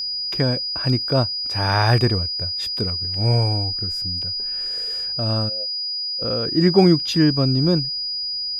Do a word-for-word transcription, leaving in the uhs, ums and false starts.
이렇게 하니까 잘 데려왔다 싶더라고요. 오, 그렇습니다. 아, 어, 일공육칠 번님은